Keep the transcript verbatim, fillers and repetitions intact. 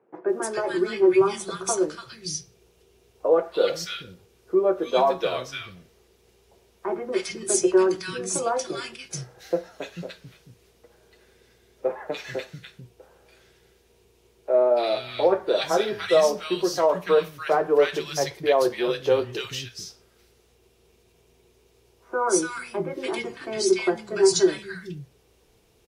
But my light ring has lots of colors. Alexa, Alexa who let the who dogs, let the dogs out? out? I didn't, I didn't see, but the dogs, the dogs seemed to like it. uh, Alexa, how do you spell supercalifragilisticexpialidocious? Sorry, Sorry, I didn't, I didn't understand, understand the question I heard.